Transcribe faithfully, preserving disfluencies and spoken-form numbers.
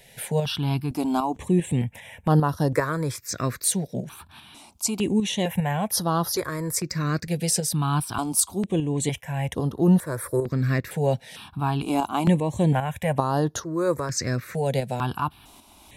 Vorschläge genau prüfen. Man mache gar nichts auf Zuruf. C D U-Chef Merz warf sie ein, Zitat, gewisses Maß an Skrupellosigkeit und Unverfrorenheit vor, weil er eine Woche nach der Wahl tue, was er vor der Wahl ab